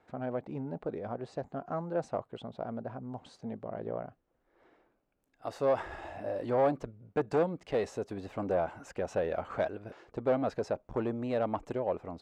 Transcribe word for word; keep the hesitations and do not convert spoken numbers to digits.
Han har ju varit inne på det. Har du sett några andra saker som säger men det här måste ni bara göra? Alltså, jag har inte bedömt caset utifrån det, ska jag säga själv. Till att börja med ska jag säga polymera material för de